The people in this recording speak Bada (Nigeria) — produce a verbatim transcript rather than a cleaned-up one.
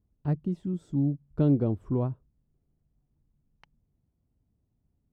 Aki susu kanggang fluwa.